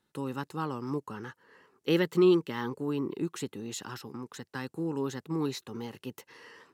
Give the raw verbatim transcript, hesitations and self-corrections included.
toivat valon mukana, eivät niinkään kuin yksityisasumukset tai kuuluisat muistomerkit,